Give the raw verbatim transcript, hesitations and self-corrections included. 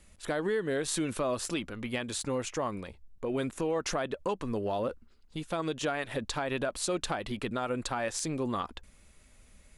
Skrymir soon fell asleep and began to snore strongly, but when Thor tried to open the wallet, he found the giant had tied it up so tight he could not untie a single knot.